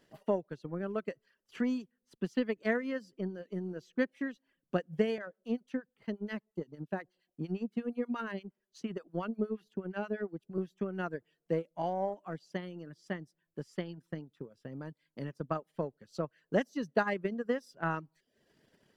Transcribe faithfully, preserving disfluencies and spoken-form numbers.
focus. And we're going to look at three specific areas in the in the scriptures, but they are interconnected. In fact, you need to, in your mind, see that one moves to another, which moves to another. They all are saying, in a sense, the same thing to us. Amen? And it's about focus. So let's just dive into this. Um,